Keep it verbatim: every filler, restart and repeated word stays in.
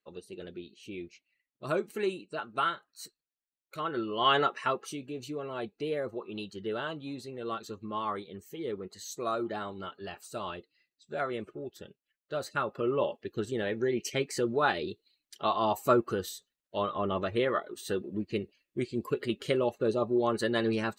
obviously going to be huge. But hopefully that that kind of lineup helps you, gives you an idea of what you need to do, and using the likes of Mari and Theowen to slow down that left side. It's very important. It does help a lot because, you know, it really takes away our, our focus on, on other heroes. So we can we can quickly kill off those other ones, and then we have